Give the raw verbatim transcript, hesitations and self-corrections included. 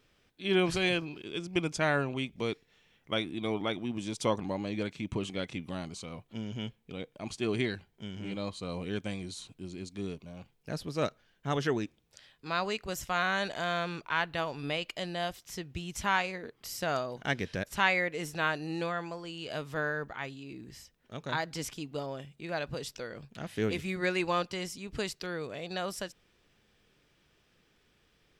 You know what I'm saying? It's been a tiring week, but like you know, like we was just talking about, man, you got to keep pushing, got to keep grinding. So, mm-hmm. you know, I'm still here. Mm-hmm. You know, so everything is, is is good, man. That's what's up. How was your week? My week was fine. Um, I don't make enough to be tired, so I get that. Tired is not normally a verb I use. Okay. I just keep going. You got to push through. I feel you. If you really want this, you push through. Ain't no such.